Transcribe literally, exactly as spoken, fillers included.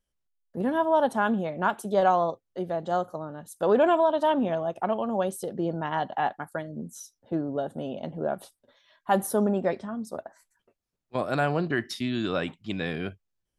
we don't have a lot of time here, not to get all evangelical on us, but we don't have a lot of time here. Like, I don't want to waste it being mad at my friends who love me and who I've had so many great times with. Well, and I wonder too, like, you know,